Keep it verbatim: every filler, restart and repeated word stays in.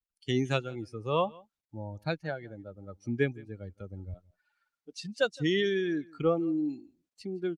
개인 사정이 있어서 뭐 탈퇴하게 된다든가 군대 문제가 있다든가 진짜 제일 그런 팀들